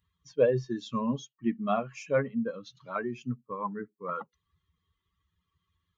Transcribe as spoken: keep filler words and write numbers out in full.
Zwei Saisons blieb Marshall in der australischen Formel Ford.